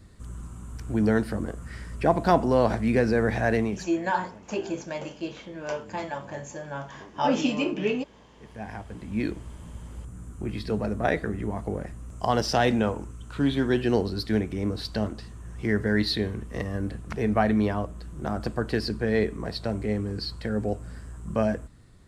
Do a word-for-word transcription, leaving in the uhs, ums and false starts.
we learn from it. Drop a comment below. Have you guys ever had any? He did not take his medication. We were kind of concerned on how oh, he did bring it. If that happened to you, would you still buy the bike or would you walk away? On a side note, Cruiser Originals is doing a game of stunt here very soon, and they invited me out not to participate. My stunt game is terrible, but